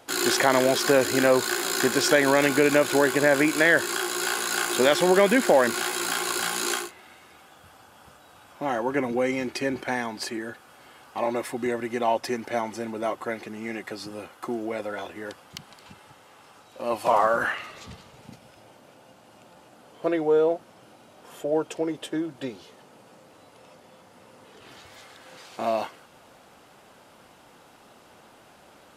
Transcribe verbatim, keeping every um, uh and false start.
just kind of wants to, you know, get this thing running good enough to where he can have eating air. So that's what we're going to do for him. Alright, we're going to weigh in ten pounds here. I don't know if we'll be able to get all ten pounds in without cranking the unit because of the cool weather out here. Of our Honeywell four twenty-two D. Uh,